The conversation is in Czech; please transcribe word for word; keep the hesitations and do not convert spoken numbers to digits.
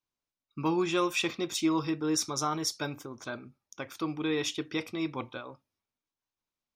Bohužel všechny přílohy byly smazány spam filtrem, tak v tom bude ještě pěknej bordel.